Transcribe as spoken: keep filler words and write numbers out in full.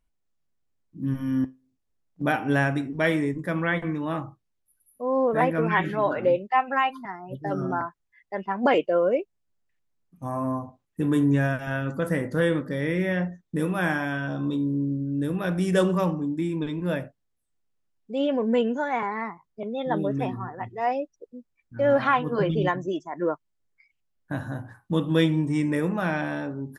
Ừm, bạn là định bay đến Cam Ranh đúng không? Ừ, bay Bay từ Cam Hà Ranh thì Nội bạn đến Cam Ranh này đúng tầm rồi. à, tầm tháng bảy tới. Ờ, thì mình à, có thể thuê một cái, nếu mà mình nếu mà đi đông không, mình đi mấy người? Đi một mình thôi à, thế nên là Đi một mới phải mình hỏi bạn đây, chứ Đó, hai một người thì làm mình gì chả được. một mình thì nếu mà